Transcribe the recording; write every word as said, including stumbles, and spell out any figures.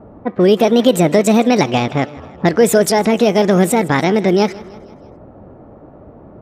मैं पूरी करने की जद्दोजहद में लग गया था और कोई सोच रहा था कि अगर दो हज़ार बारह में दुनिया